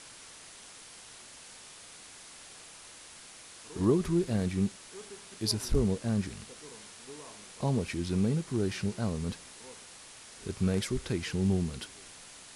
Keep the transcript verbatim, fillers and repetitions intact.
Rotary engine is a thermal engine. Armature is the main operational element that makes rotational movement.